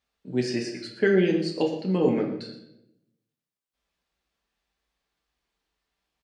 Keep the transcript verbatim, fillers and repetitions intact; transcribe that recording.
with his experience of the moment.